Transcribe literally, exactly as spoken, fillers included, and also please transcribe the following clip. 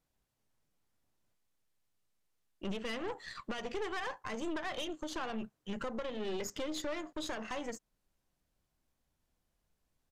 دي فاهمه. وبعد كده بقى عايزين بقى ايه نخش على نكبر السكيل شويه، نخش على الحيز